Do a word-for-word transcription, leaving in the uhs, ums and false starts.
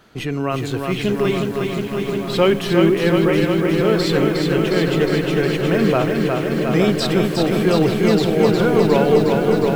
Run sufficiently, so too every person in the church, every church member needs to fulfill his or her role